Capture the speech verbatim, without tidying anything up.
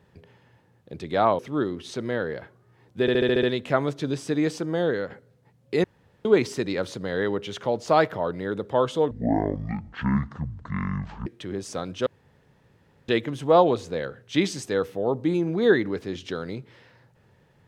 and to Galilee through Samaria. Then he cometh to the city of Samaria, into a city of Samaria, which is called Sychar, near the parcel of ground that Jacob gave to his son Joseph. Jacob's well was there. Jesus, therefore, being wearied with his journey,